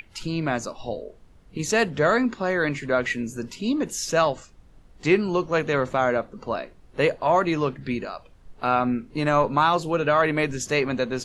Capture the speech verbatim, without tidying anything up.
team as a whole. He said during player introductions, the team itself didn't look like they were fired up to play. They already looked beat up. Um, you know, Miles Wood had already made the statement that this